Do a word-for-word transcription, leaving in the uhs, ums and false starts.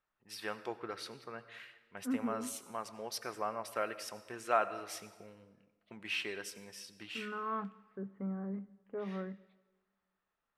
desviando um pouco do assunto, né? Mas tem uhum. umas, umas moscas lá na Austrália que são pesadas, assim, com, com bicheira, assim, nesses bichos. Nossa senhora, que horror.